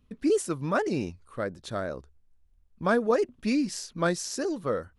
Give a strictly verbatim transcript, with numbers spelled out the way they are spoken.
"A piece of money!" cried the child. "My white piece, my silver!"